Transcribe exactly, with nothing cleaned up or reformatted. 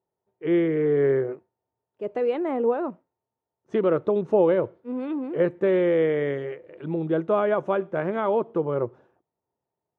Eh, que este viernes es el juego. Sí, pero esto es un fogueo. Uh-huh, uh-huh. Este, el Mundial todavía falta, es en agosto, pero